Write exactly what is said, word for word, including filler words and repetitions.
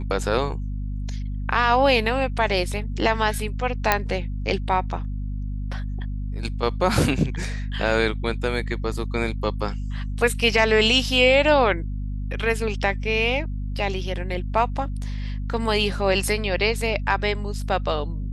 pasado. Ah, bueno, me parece. La más importante, el Papa. El Papa. A ver, cuéntame qué pasó con el Papa. Pues que ya lo eligieron. Resulta que ya eligieron el Papa. Como dijo el señor ese, Habemus Papam.